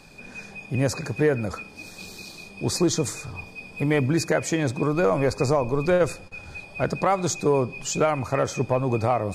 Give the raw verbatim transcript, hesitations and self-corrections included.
и несколько преданных, услышав, имея близкое общение с Гурудевом, я сказал: Гурудев, а это правда, что Шридар Махарадж Рупануга Дхарма